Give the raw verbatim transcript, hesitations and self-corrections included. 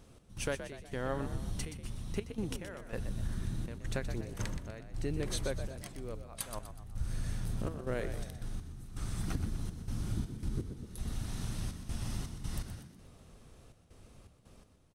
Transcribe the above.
try to take care of, take, taking care of it and protecting it. I didn't expect that to uh, pop out. All right.